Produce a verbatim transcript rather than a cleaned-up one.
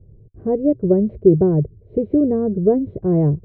हर्यक वंश के बाद शिशुनाग वंश आया।